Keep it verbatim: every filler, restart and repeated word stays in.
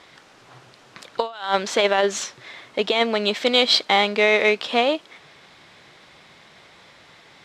or um, save as again when you finish and go OK.